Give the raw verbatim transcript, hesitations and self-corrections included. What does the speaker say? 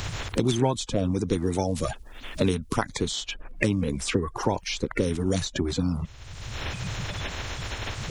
It was Rod's turn with a big revolver, and he had practiced aiming through a crotch that gave a rest to his arm.